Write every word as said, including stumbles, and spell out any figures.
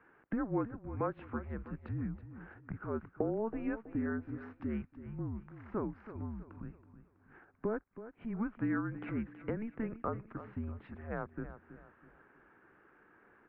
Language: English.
There wasn't much for him to do, because all the affairs of state moved so smoothly. But he was there in case anything unforeseen should happen.